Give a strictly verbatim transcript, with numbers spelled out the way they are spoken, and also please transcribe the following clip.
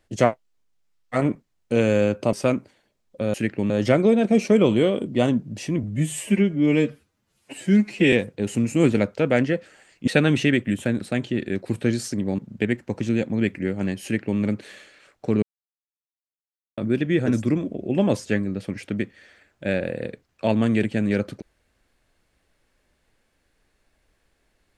Can, e, tabii sen e, sürekli onu. Jungle oynarken şöyle oluyor. Yani şimdi bir sürü böyle Türkiye e, sunucusuna özel hatta bence senden bir şey bekliyor. Sen sanki e, kurtarıcısın gibi on, bebek bakıcılığı yapmanı bekliyor. Hani sürekli onların koridor böyle bir hani durum olamaz jungle'da sonuçta bir e, alman gereken yaratık